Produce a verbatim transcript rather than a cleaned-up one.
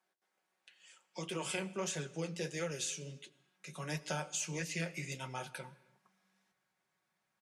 Otro ejemplo es el puente de Øresund, que conecta Suecia y Dinamarca.